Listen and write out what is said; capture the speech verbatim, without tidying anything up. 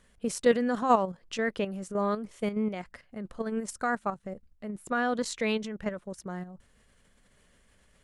He stood in the hall, jerking his long, thin neck and pulling the scarf off it, and smiled a strange and pitiful smile.